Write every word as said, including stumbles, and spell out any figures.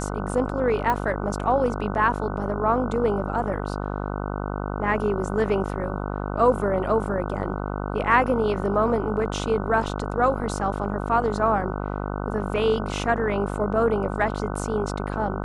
Matt's exemplary effort must always be baffled by the wrongdoing of others. Maggie was living through, over and over again, the agony of the moment in which she had rushed to throw herself on her father's arm, with a vague, shuddering foreboding of wretched scenes to come.